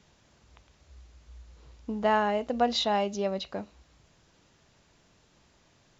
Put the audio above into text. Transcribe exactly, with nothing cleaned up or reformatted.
да это большая девочка